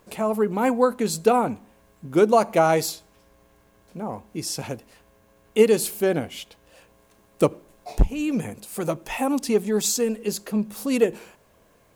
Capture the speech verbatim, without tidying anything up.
Calvary, my work is done. Good luck, guys. No, he said, it is finished. The payment for the penalty of your sin is completed.